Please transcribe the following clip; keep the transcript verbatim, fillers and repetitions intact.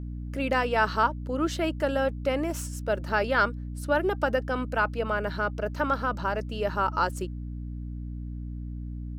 क्रीडायाः पुरुषैकल टेनिस् स्पर्धायां स्वर्णपदकं प्राप्यमानः प्रथमः भारतीयः आसीत्।